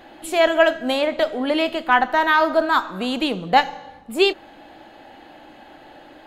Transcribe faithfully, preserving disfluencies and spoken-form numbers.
ചെയറുകളും നേരിട്ട് ഉള്ളിലേക്ക് കടത്താനാകുന്ന വീതിയുമുണ്ട്. ജീപ്പ്